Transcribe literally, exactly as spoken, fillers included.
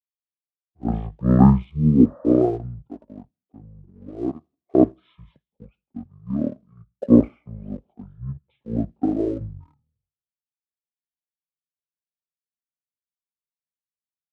Església de planta rectangular, absis posterior i cossos afegits lateralment.